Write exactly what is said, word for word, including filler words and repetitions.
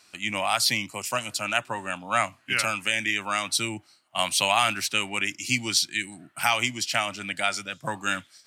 You know, I seen Coach Franklin turn that program around. He yeah. turned Vandy around too. Um, so I understood what he, he was, it, how he was challenging the guys at that program